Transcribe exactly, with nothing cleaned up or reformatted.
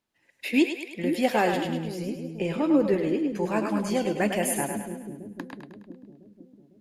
Puis, le virage du musée est remodelé pour agrandir le bac à sable.